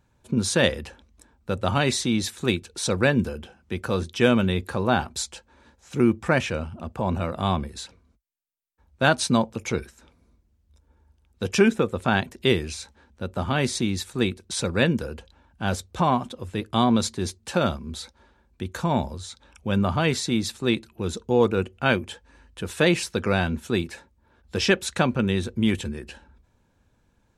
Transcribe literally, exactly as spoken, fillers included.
said that the High Seas Fleet surrendered because Germany collapsed through pressure upon her armies. That's not the truth. The truth of the fact is that the High Seas Fleet surrendered as part of the armistice terms because when the High Seas Fleet was ordered out to face the Grand Fleet, the ship's companies mutinied.